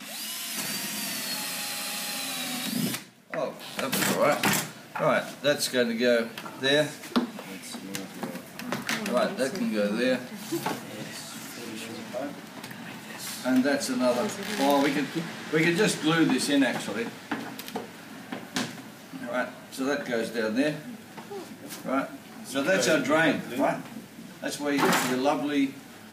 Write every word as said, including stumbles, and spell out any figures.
Oh, that was alright. Right, that's going to go there. Right, that can go there. And that's another. Oh, we can we can just glue this in actually. Right, so that goes down there. Right, so that's our drain. Right, that's where you get your lovely